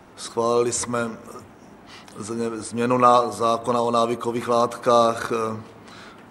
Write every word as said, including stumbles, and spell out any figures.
Schválili jsme změnu na zákona o návykových látkách,